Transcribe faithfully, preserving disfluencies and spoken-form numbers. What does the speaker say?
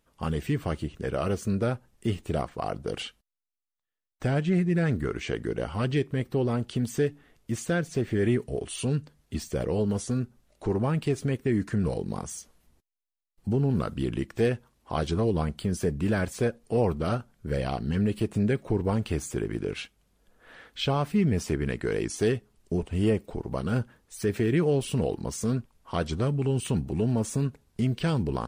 Hanefi fakihleri arasında ihtilaf vardır. Tercih edilen görüşe göre hac etmekte olan kimse, ister seferi olsun, ister olmasın, kurban kesmekle yükümlü olmaz. Bununla birlikte, hacda olan kimse dilerse orada veya memleketinde kurban kestirebilir. Şafii mezhebine göre ise, udhiye kurbanı, seferi olsun olmasın, hacda bulunsun bulunmasın, imkan bulan